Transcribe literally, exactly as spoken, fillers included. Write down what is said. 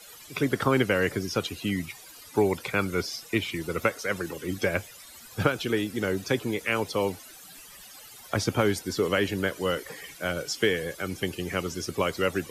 the kind of area, because it's such a huge, broad canvas issue that affects everybody, death, actually, you know, taking it out of, I suppose, the sort of Asian network uh, sphere and thinking, how does this apply to everybody?